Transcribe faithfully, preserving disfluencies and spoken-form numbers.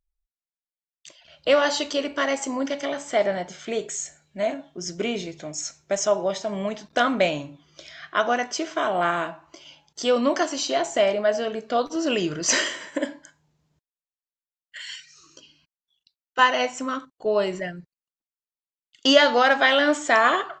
Eu acho que ele parece muito aquela série da Netflix, né? Os Bridgertons. O pessoal gosta muito também. Agora, te falar que eu nunca assisti a série, mas eu li todos os livros. Parece uma coisa. E agora vai lançar.